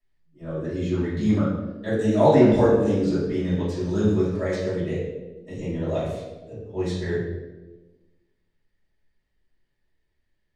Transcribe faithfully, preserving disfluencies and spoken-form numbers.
you know, that he's your redeemer. Everything, all the important things of being able to live with Christ every day in, in your life, the Holy Spirit.